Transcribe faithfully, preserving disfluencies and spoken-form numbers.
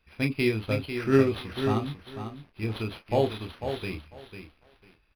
think he is as true as the sun, he is as false as the sea.